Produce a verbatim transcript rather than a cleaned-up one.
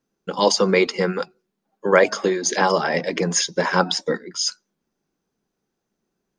and also made him Richelieu's ally against the Habsburgs.